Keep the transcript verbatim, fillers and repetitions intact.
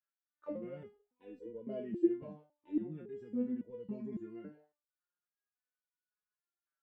我们还是尽管卖力学吧，永远别想在这里获得高中学位。